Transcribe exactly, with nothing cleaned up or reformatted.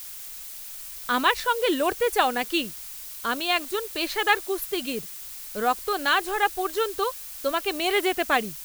আমার সঙ্গে লড়তে চাও নাকি? আমি একজন পেশাদার কুস্তিগীর! রক্ত না ঝরা পর্যন্ত তোমাকে মেরে যেতে পারি।